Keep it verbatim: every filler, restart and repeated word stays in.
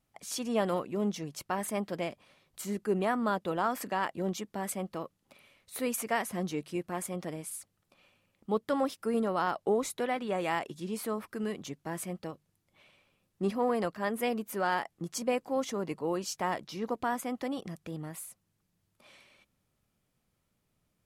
シリアの よんじゅういちパーセント で、続くミャンマーとラオスが よんじゅっパーセント、スイスが さんじゅうきゅうパーセント です。最も低いのはオーストラリアやイギリスを含む じゅっパーセント。日本への関税率は日米交渉で合意した じゅうごパーセント になっています。